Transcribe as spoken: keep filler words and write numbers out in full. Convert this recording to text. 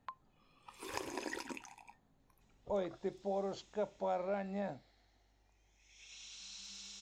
Ой ты, порушка, параня.